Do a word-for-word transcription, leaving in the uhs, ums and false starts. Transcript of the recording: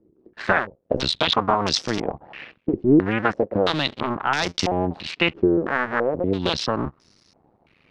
So, as a special bonus for you, if you leave us a comment in iTunes, Stitcher, or wherever you listen,